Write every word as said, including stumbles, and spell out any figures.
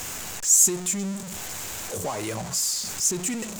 C'est une croyance, c'est une